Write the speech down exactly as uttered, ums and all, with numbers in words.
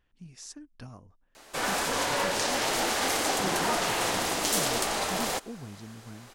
He is so dull. He's always in the way.